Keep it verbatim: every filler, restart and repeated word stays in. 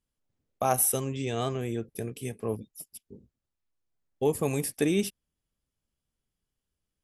passando de ano e eu tendo que reprovar. Pô, foi muito triste.